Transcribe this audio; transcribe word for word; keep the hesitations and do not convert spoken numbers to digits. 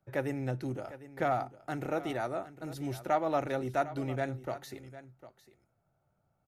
decadent natura que, en retirada, ens mostrava la realitat d'un hivern pròxim.